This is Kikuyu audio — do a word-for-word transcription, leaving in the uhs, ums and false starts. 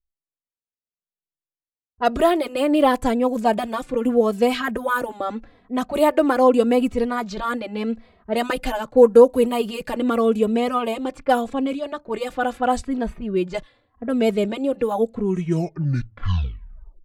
Mbura nene nĩ iratanywo gũthandana bũrũri wothe handũ warũma, na kũrĩa andũ marorio megitĩre na njĩra nene. Arĩa maikaraga kũndũ kwĩna igĩka nĩ marorio merore matikahobanĩrio na kũrĩa barabara ciĩna sewage, andũ metheme nĩ ũndũ wa gũkururio nĩ kĩo.